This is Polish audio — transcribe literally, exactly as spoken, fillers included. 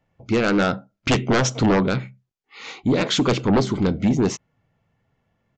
opiera na piętnastu nogach, jak szukać pomysłów na biznes